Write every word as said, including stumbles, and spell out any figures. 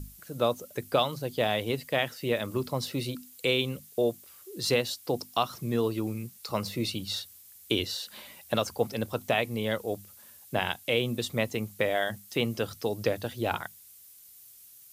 dat de kans dat jij H I V krijgt via een bloedtransfusie één op zes tot acht miljoen transfusies is. En dat komt in de praktijk neer op nou, één besmetting per twintig tot dertig jaar.